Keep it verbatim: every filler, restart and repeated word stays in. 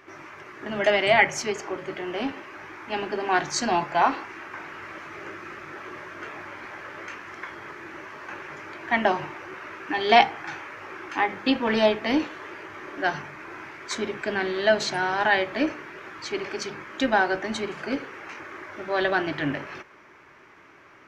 ഇതിവിടെ വരെ അടിച്ചു വെച്ച് കൊടുത്തിട്ടുണ്ട്. നമുക്കിത് മറിച്ച് നോക്കാം. കണ്ടോ, നല്ല അടിപൊളിയായിട്ട് ഇതാ ചുരുക്ക് നല്ല ഉഷാറായിട്ട് ചുരുക്ക് ചുറ്റുഭാഗത്തും ചുരുക്ക് ഇതുപോലെ വന്നിട്ടുണ്ട്.